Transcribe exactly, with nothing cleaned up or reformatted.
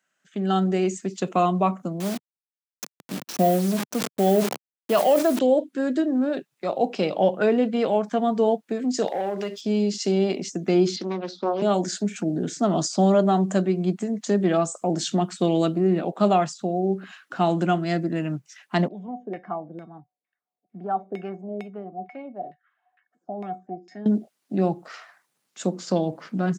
Finlandiya, İsviçre falan baktın mı çoğunlukla soğuk. Ya orada doğup büyüdün mü? Ya okey. O öyle bir ortama doğup büyüyünce oradaki şeye işte değişime ve soğuğa alışmış oluyorsun ama sonradan tabii gidince biraz alışmak zor olabilir ya. O kadar soğuğu kaldıramayabilirim. Hani uzun süre kaldıramam. Bir hafta gezmeye giderim okey de sonrası için yok. Çok soğuk. Ben